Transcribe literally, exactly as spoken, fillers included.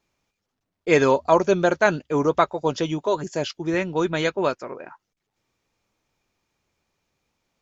Edo, aurten bertan, Europako Kontseiluko Giza Eskubideen Goi Mailako Batzordea.